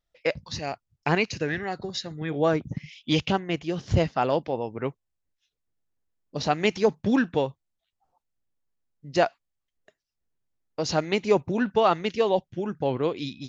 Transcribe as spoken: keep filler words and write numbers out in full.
Eh, o sea, han hecho también una cosa muy guay y es que han metido cefalópodos, bro. O sea, han metido pulpos. Ya, o sea, han metido pulpos, han metido dos pulpos, bro. Y,